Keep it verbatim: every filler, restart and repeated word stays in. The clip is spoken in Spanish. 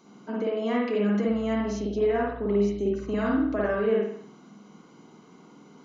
mantenía que no tenía ni siquiera jurisdicción para oír el